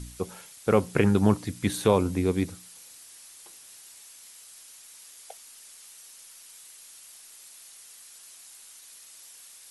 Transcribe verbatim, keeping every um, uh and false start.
però prendo molti più soldi, capito?